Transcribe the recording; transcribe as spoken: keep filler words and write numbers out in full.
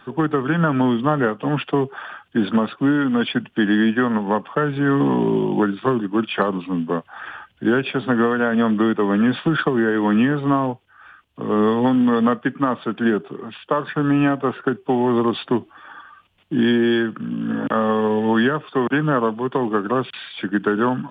В какое-то время мы узнали о том, что из Москвы, значит, переведен в Абхазию Владислав Григорьевич Арзенба. Я, честно говоря, о нем до этого не слышал, я его не знал. Он на пятнадцать лет старше меня, так сказать, по возрасту. И я в то время работал как раз секретарем